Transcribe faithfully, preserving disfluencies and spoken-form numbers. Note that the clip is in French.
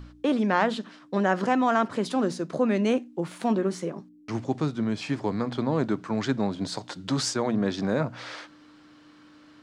et l'image, on a vraiment l'impression de se promener au fond de l'océan. Je vous propose de me suivre maintenant et de plonger dans une sorte d'océan imaginaire.